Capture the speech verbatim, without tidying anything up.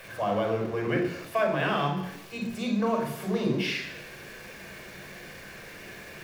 fly away a little, little bit, fired my arm, it did not flinch